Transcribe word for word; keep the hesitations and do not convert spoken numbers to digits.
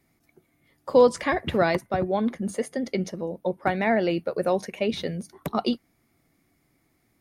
Chords characterized by one consistent interval or primarily but with altercations are equal.